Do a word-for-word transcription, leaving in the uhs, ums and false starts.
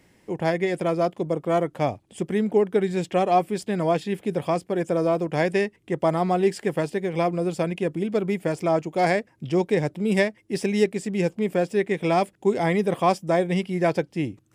उठाए गए एतराज़ात को बरकरार रखा। सुप्रीम कोर्ट के रजिस्ट्रार ऑफिस ने नवाज शरीफ की दरखास्त पर एतराज़ात उठाए थे कि पनामा लीक्स के फैसले के खिलाफ नजरसानी की अपील पर भी फैसला आ चुका है, जो कि हतमी है, इसलिए किसी भी हतमी फैसले के खिलाफ कोई आईनी दरखास्त दायर नहीं की जा सकती।